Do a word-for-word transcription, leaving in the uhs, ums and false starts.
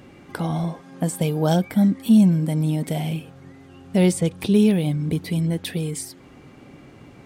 call as they welcome in the new day. There is a clearing between the trees.